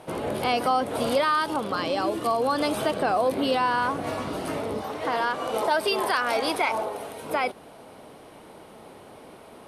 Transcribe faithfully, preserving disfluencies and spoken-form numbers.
誒個紙啦，同埋有個 warning sticker O P 啦，係啦。首先就係呢隻，就係